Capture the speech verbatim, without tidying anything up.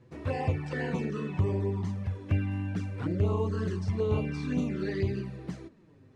Back down the road, I know that it's not too late.